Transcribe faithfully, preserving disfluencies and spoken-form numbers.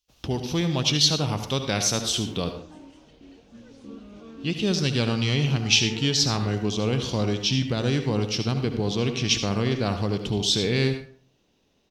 پورتفوی ماچه صد و هفتاد درصد سود داد. یکی از نگرانی‌های همیشگی سرمایه‌گذارهای خارجی برای وارد شدن به بازار کشورهای در حال توسعه